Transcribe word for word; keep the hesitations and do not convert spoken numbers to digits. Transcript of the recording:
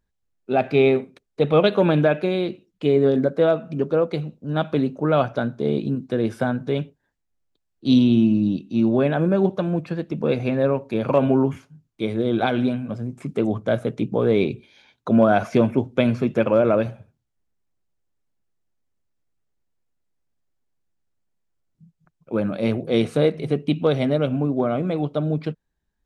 La que te puedo recomendar que, que de verdad te va, yo creo que es una película bastante interesante y, y buena. A mí me gusta mucho ese tipo de género que es Romulus, que es del Alien. No sé si si te gusta ese tipo de como de acción, suspenso y terror a la vez. Bueno, es- ese, ese tipo de género es muy bueno. A mí me gusta mucho